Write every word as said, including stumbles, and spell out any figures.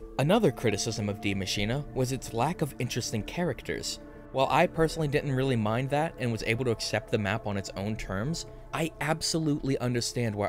Another criticism of Die Maschine was its lack of interesting characters. While I personally didn't really mind that and was able to accept the map on its own terms, I absolutely understand why